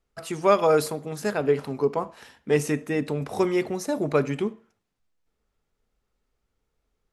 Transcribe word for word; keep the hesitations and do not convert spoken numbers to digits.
Tu voir euh, son concert avec ton copain, mais c'était ton premier concert ou pas du tout?